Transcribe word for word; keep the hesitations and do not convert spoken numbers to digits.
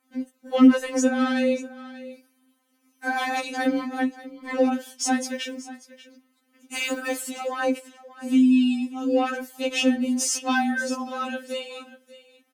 One of the things that I, I, I read a lot of science fiction, science fiction, and I feel like the, a lot of fiction inspires a lot of the